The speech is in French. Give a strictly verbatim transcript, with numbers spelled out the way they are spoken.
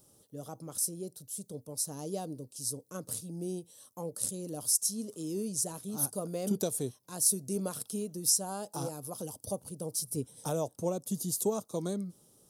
Le rap marseillais, tout de suite, on pense à I A M. Donc, ils ont imprimé, ancré leur style. Et eux, ils arrivent ah, quand même tout à, fait. à se démarquer de ça ah. et à avoir leur propre identité. Alors, pour la petite histoire, quand même,